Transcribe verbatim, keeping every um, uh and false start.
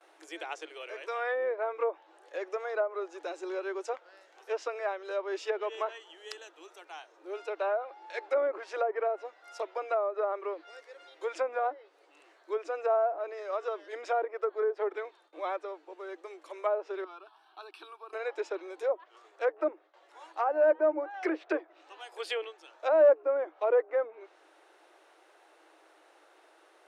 जित हासिल गर्यो एकदमै राम्रो एकदमै राम्रो जित हासिल गरेको छ यससँगै हामीले अब एसिया कपमा युएलाई धुल चटायो धुल चटायो एकदमै खुसी लागिरहेछ सबभन्दा अझ हाम्रो गुलसन झा गुलसन झा अनि अझ भीमसारकी त कुरै छोड्दिउँ उहाँ त अब एकदम खम्बा जसरी भएर आज खेल्नुपर्ने नै त्यसरी नै थियो एकदम आज एकदम उत्कृष्ट तपाईँ खुसी हुनुहुन्छ ए एकदमै हरेक गेम